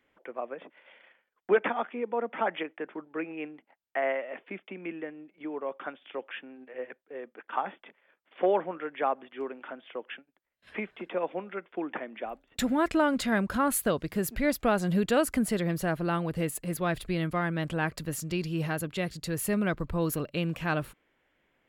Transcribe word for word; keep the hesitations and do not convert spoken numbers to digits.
of it. We're talking about a project that would bring in a fifty million euro construction uh, uh, cost, four hundred jobs during construction, fifty to one hundred full-time jobs. To what long-term cost, though? Because Pierce Brosnan, who does consider himself, along with his, his wife, to be an environmental activist, indeed he has objected to a similar proposal in California.